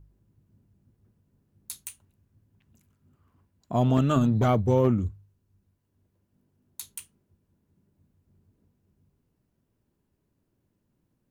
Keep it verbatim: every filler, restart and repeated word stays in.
Ọmọ náà ń gbá bọ́ọ̀lù.